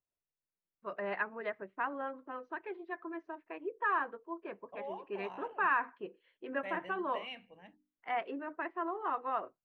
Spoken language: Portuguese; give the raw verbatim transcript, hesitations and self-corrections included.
É, a mulher foi falando, falando, só que a gente já começou a ficar irritado. Por quê? Porque a gente Oh, queria ir pro claro. parque. E meu pai Perdendo falou, tempo, né? é, e meu pai falou logo, ó.